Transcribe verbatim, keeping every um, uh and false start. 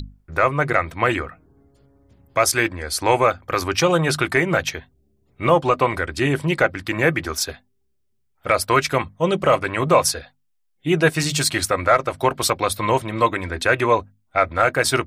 Давно грант, майор». Последнее слово прозвучало несколько иначе, но Платон Гордеев ни капельки не обиделся. Росточком он и правда не удался, и до физических стандартов корпуса пластунов немного не дотягивал, однако сюрприз